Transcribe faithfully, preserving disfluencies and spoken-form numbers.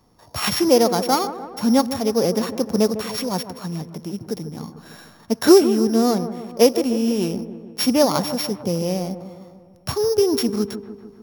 다시 내려가서 저녁 차리고 애들 학교 보내고 다시 와서 강의할 때도 있거든요. 그 이유는 애들이 집에 왔었을 때에 텅 빈 집으로